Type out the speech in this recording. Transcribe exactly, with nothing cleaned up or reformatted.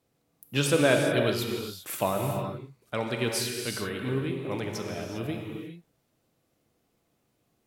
Just in that it was fun. I don't think it's a great movie. I don't think it's a bad movie.